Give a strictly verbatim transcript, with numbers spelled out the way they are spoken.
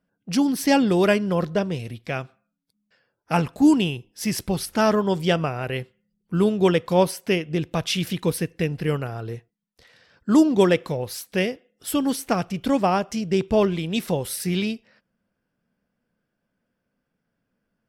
giunse allora in Nord America. Alcuni si spostarono via mare, lungo le coste del Pacifico settentrionale. Lungo le coste sono stati trovati dei pollini fossili